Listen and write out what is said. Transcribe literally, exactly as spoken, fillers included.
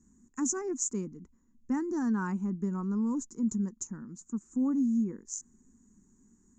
As I have stated, Benda and I had been on the most intimate terms for forty years.